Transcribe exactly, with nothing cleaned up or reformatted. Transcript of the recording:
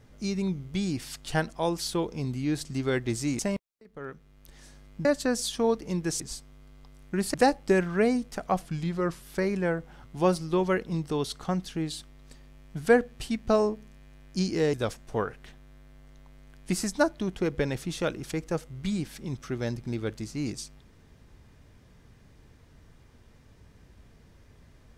Eating beef can also induce liver disease. Same paper. Researchers showed in this that the rate of liver failure was lower in those countries where people eat of pork. This is not due to a beneficial effect of beef in preventing liver disease.